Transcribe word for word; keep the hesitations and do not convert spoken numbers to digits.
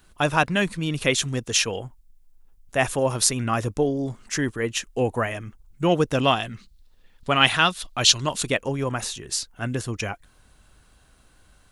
I have had no communication with the Shore, therefore have seen neither Ball, Troubridge, or Graham, nor with the Lion. When I have, I shall not forget all your messages, and little Jack.